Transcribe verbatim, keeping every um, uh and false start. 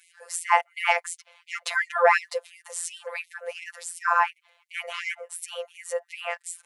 who sat next, had turned around to view the scenery from the other side and hadn't seen his advance